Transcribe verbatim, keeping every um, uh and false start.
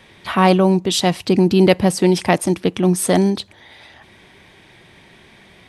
Heilung beschäftigen, die in der Persönlichkeitsentwicklung sind.